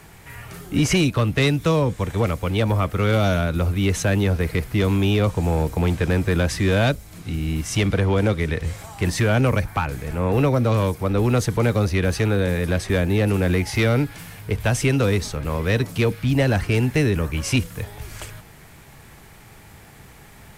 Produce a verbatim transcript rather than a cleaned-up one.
Y sí, contento, porque bueno, poníamos a prueba los diez años de gestión míos como, como intendente de la ciudad, y siempre es bueno que, le, que el ciudadano respalde, ¿no? Uno cuando, cuando uno se pone a consideración de, de la ciudadanía en una elección, está haciendo eso, ¿no? Ver qué opina la gente de lo que hiciste.